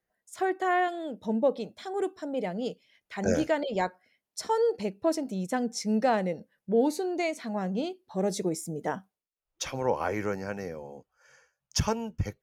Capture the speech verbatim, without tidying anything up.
설탕 범벅인 탕후루 판매량이 네. 단기간에 약 천백 퍼센트 이상 증가하는 모순된 상황이 벌어지고 있습니다. 참으로 아이러니하네요. 천백